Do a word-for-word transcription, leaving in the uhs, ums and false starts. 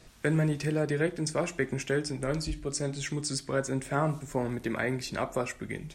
Wenn man die Teller direkt ins Waschbecken stellt, sind neunzig Prozent des Schmutzes bereits entfernt, bevor man mit dem eigentlichen Abwasch beginnt.